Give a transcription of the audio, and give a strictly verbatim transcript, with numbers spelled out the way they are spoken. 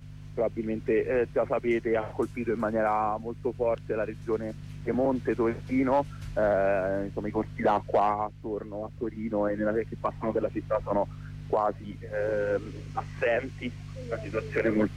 probabilmente eh, già sapete, ha colpito in maniera molto forte la regione Piemonte, Torino, eh, insomma i corsi d'acqua attorno a Torino e nella che passano per la città sono quasi eh, assenti, una situazione molto